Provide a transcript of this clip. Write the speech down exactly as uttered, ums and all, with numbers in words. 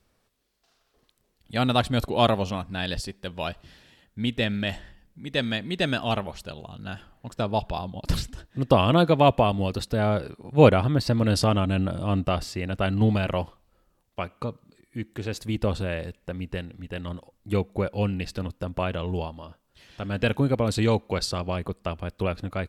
Ja annetaanko me jotkut arvosanat näille sitten vai miten me, miten me, miten me arvostellaan nämä? Onko tämä vapaamuotoista? No tämä on aika vapaamuotoista ja voidaanhan me semmoinen sananen antaa siinä tai numero vaikka ykkösestä vitoseen, että miten, miten on joukkue onnistunut tämän paidan luomaan. Tai mä en tiedä kuinka paljon se joukkuessa saa vaikuttaa vai tuleeko ne kaikki